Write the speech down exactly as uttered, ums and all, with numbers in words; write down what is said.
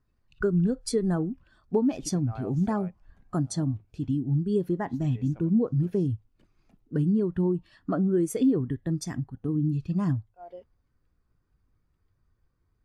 Cơm nước chưa nấu, bố mẹ chồng thì ốm đau, còn chồng thì đi uống bia với bạn bè đến tối muộn mới về. Bấy nhiêu thôi, mọi người sẽ hiểu được tâm trạng của tôi như thế nào.